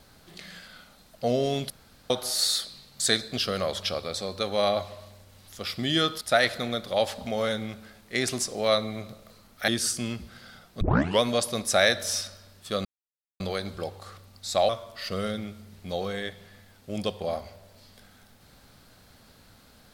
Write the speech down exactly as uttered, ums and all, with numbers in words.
Und hat selten schön ausgeschaut. Also der war verschmiert, Zeichnungen draufgemahlen, Eselsohren, Eisen. Und irgendwann war es dann Zeit für einen neuen Block. Sauber, schön, neu, wunderbar.